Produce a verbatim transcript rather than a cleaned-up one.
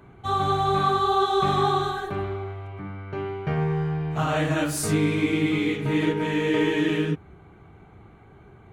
I have seen him in